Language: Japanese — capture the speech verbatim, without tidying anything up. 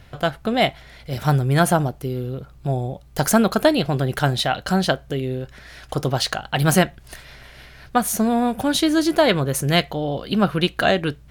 方含め、えー、ファンの皆様っていう、もうたくさんの方に本当に感謝、感謝という言葉しかありません。まあ、その今シーズン自体もですね、こう、今振り返る